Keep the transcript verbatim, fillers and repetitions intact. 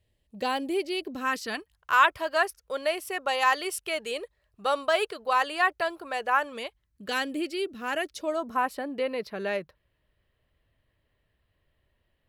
गान्धीजीक भाषण आठ अगस्त उन्नैस सए बयालिस के दिन बम्बईक ग्वालिया टंक मैदानमे गान्धीजी भारत छोड़ो भाषण देने छलथि।